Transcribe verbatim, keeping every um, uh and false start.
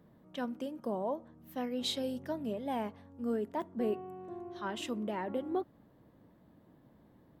Trong tiếng cổ, Pharisee có nghĩa là người tách biệt. Họ sùng đạo đến mức